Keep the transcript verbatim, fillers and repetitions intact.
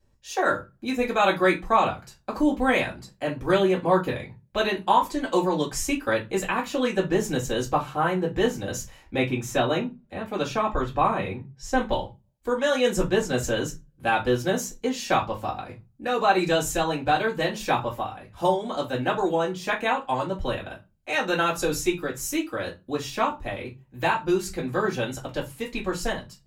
Sure, you think about a great product, a cool brand, and brilliant marketing, but an often overlooked secret is actually the businesses behind the business, making selling, and for the shoppers buying, simple. For millions of businesses, that business is Shopify. Nobody does selling better than Shopify, home of the number one checkout on the planet. And the not-so-secret secret, with Shop Pay, that boosts conversions up to fifty percent.